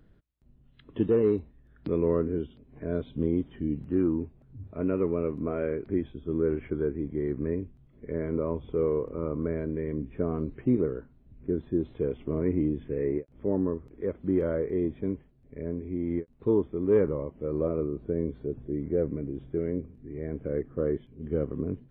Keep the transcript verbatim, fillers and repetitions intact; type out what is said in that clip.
Today, the Lord has asked me to do another one of my pieces of literature that he gave me, and also a man named John Peeler gives his testimony. He's a former F B I agent, and he pulls the lid off a lot of the things that the government is doing, the Antichrist government.